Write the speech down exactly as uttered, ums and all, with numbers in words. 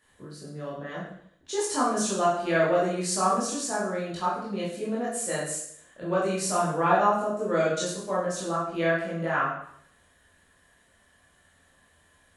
resumed the old man. "Just tell Mister Lapierre whether you saw Mister Savareen talking to me a few minutes since, and whether you saw him ride off up the road just before Mister Lapierre came down."